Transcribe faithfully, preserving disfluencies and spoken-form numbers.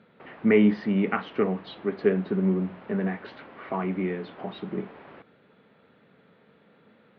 may see astronauts return to the moon in the next five years, possibly.